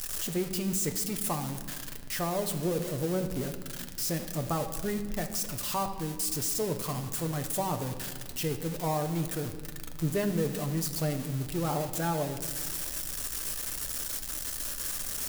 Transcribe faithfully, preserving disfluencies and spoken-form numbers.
of eighteen sixty-five, Charles Wood of Olympia sent about three pecks of hop roots to Silicon for my father, Jacob R. Meeker, who then lived on his claim in the Puyallup Valley.